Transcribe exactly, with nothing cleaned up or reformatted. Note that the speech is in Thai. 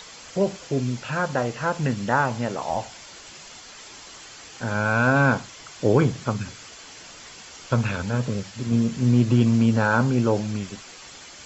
ควบคุมธาตุใดธาตุหนึ่งได้เนี่ยเหรออ่าโอ้ยคำถามคำถามน่าจะมีมีดินมีน้ำมีลมมี